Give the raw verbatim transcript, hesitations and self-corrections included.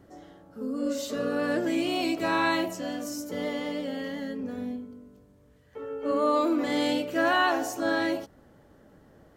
Who surely guides us day and night, oh, make us like